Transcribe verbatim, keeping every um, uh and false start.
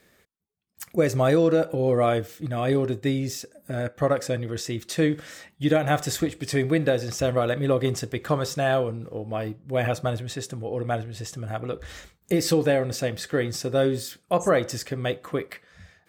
where's my order? Or I've, you know, I ordered these uh, products, I only received two. You don't have to switch between windows and say, right, let me log into BigCommerce now and or my warehouse management system or order management system and have a look. It's all there on the same screen. So those operators can make quick